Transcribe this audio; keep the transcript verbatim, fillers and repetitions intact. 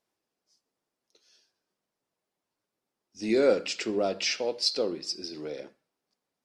The urge to write short stories is rare.